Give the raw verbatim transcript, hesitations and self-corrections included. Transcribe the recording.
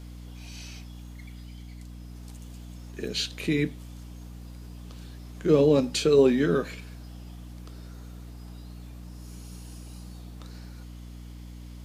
Just keep going until you're